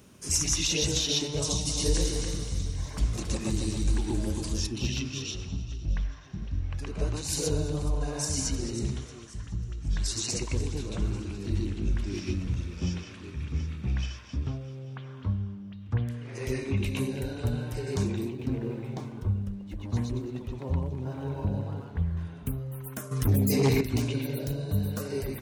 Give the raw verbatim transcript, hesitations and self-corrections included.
Si tu cherches une identité de t'amener au monde de juge, de pas tout seul dans la cité, sous cette étoile de luge. Et le cœur et le cœur du coup du grand mal. Et le cœur